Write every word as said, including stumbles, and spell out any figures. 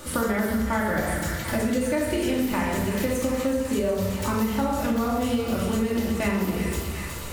for American Progress, as we discuss the impact of the fiscal cliff deal on the health and well-being of women and families.